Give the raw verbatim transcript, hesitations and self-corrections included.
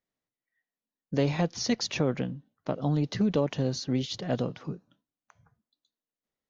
They had six children, but only two daughters reached adulthood.